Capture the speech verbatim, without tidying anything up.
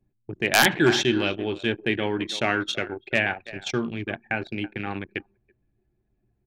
with the accuracy level as if they'd already sired several calves, and certainly that has an economic